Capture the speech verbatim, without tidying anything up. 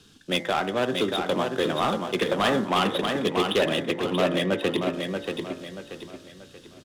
මේක අනිවාර්ය සුදුසුකමක් වෙනවා. ඒක තමයි මානසික පිටි කියන්නේ. ඒක තමයි නෙම සෙටිමන් නෙම සෙටිමන් නෙම සෙටිමන්